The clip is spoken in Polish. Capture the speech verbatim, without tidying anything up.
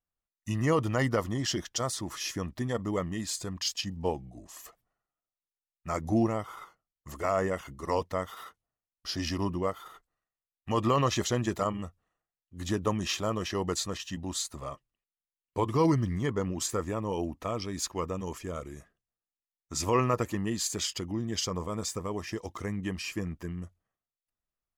I nie od najdawniejszych czasów świątynia była miejscem czci bogów. Na górach, w gajach, grotach, przy źródłach modlono się wszędzie tam, gdzie domyślano się obecności bóstwa. Pod gołym niebem ustawiano ołtarze i składano ofiary. Zwolna takie miejsce szczególnie szanowane stawało się okręgiem świętym,